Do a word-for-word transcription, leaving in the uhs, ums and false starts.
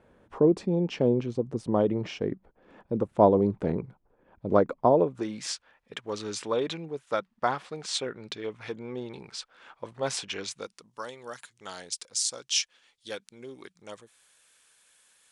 protein changes of this mating sheep and the following thing. And like all of these, it was as laden with that baffling certainty of hidden meanings, of messages that the brain recognized as such, yet knew it never